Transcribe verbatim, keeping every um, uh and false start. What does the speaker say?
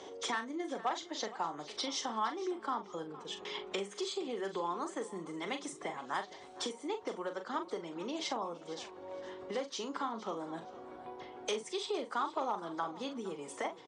Kendinizle baş başa kalmak için şahane bir kamp alanıdır. Eskişehir'de doğanın sesini dinlemek isteyenler kesinlikle burada kamp deneyimini yaşamalıdır. Laçin Kamp Alanı. Eskişehir kamp alanlarından bir diğeri ise